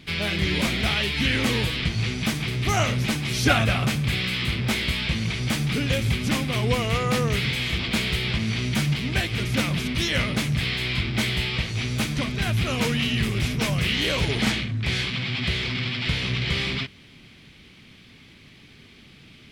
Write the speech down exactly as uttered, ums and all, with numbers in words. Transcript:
Anyone like you? First, shut up. Listen to my words. Make yourself scared. Cause there's no use for you.